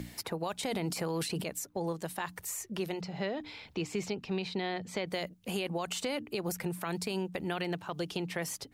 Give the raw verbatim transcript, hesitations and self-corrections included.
to watch it until she gets all of the facts given to her. The Assistant Commissioner said that he had watched it. It was confronting, but not in the public interest